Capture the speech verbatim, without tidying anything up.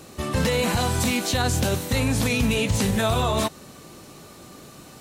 They help teach us the things we need to know.